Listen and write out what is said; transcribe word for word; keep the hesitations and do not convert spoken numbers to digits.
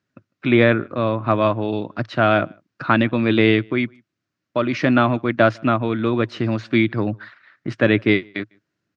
clear अ, हवा हो, अच्छा खाने को मिले, कोई पॉल्यूशन ना हो, कोई डस्ट ना हो, लोग अच्छे हों, स्वीट हों, इस तरह के